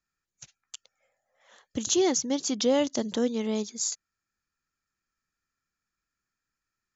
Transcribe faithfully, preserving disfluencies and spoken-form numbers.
Причина смерти Джерард Антони Редис